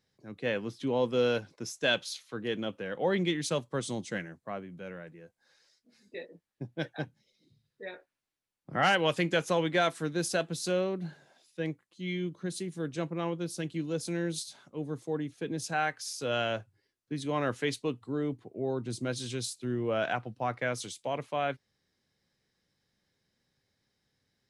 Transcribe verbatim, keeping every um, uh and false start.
Okay, let's do all the the steps for getting up there, or you can get yourself a personal trainer. Probably a better idea. Good. Yeah. Yeah. All right. Well, I think that's all we got for this episode. Thank you, Chrissy, for jumping on with us. Thank you, listeners. Over forty Fitness Hacks. Uh, please go on our Facebook group or just message us through uh, Apple Podcasts or Spotify.